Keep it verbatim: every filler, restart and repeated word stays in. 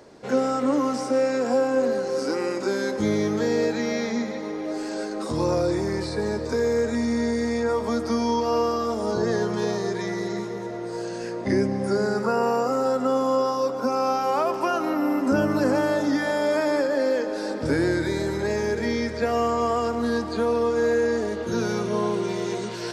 गानों से है जिंदगी मेरी, ख्वाहिशें तेरी अब दुआएं मेरी, कितना अनोखा बंधन है ये, तेरी मेरी जान जो